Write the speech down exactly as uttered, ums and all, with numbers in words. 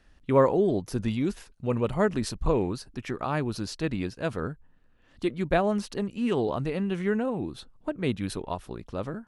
"You are old," said the youth. "One would hardly suppose that your eye was as steady as ever. Yet you balanced an eel on the end of your nose. What made you so awfully clever?"